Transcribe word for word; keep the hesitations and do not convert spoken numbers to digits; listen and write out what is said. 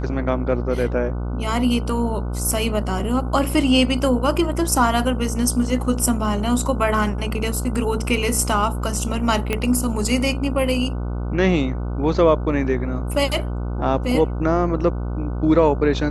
Office में काम करता रहता है। यार ये तो सही बता रहे हो आप। और फिर ये भी तो होगा कि मतलब सारा अगर बिजनेस मुझे खुद संभालना है, उसको बढ़ाने के लिए, उसकी ग्रोथ के लिए स्टाफ, कस्टमर, मार्केटिंग सब मुझे ही देखनी पड़ेगी। नहीं, वो सब आपको नहीं देखना। फिर आपको फिर अपना मतलब पूरा ऑपरेशन